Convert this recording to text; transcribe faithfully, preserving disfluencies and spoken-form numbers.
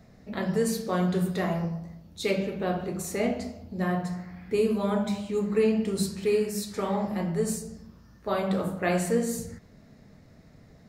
At this point of time, Czech Republic said that they want Ukraine to stay strong at this point of crisis.